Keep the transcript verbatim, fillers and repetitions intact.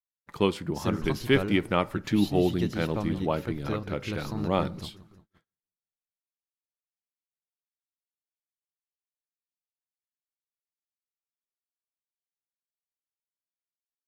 closer to one hundred fifty if not for two holding penalties wiping out touchdown runs.